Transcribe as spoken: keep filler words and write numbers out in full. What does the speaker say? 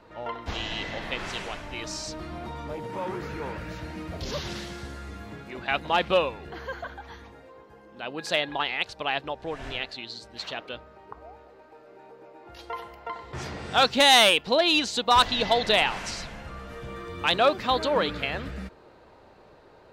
on the offensive like this. My bow is yours. You have my bow. I would say and my axe, but I have not brought in the axe users this chapter. Okay, please, Tsubaki, hold out. I know Kaldori can.